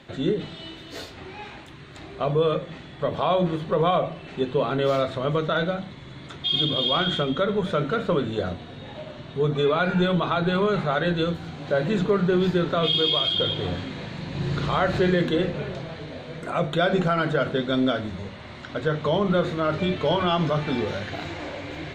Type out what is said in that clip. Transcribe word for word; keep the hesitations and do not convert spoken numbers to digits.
अब प्रभाव दुष्प्रभाव ये तो आने वाला समय बताएगा, क्योंकि भगवान शंकर को शंकर समझिए आप, वो देवादिदेव महादेव सारे देव तैंतीस करोड़ देवी देवता उसमें वास करते हैं। घाट से लेके आप क्या दिखाना चाहते हैं गंगा जी को? अच्छा, कौन दर्शनार्थी कौन आम भक्त जो है